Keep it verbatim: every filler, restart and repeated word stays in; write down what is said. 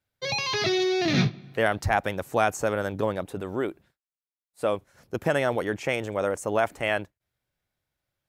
There I'm tapping the flat seven and then going up to the root. So depending on what you're changing, whether it's the left hand